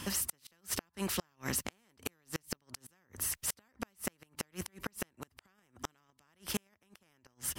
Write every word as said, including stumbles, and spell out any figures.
gifts to show-stopping flowers, and irresistible desserts. Start by saving thirty-three percent with Prime on all body care and candles.